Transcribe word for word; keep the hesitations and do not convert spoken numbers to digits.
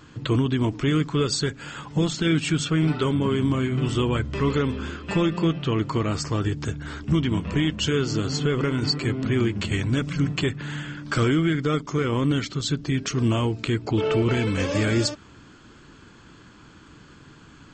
To nudimo priliku da se, ostajući u svojim domovima i uz ovaj program, koliko toliko rasladite. Nudimo priče za sve vremenske prilike i neprilike, kao i uvijek, dakle, one što se tiču nauke, kulture, medija i